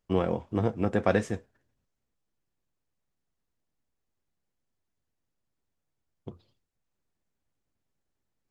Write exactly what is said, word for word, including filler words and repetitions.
nuevo, ¿no, no te parece?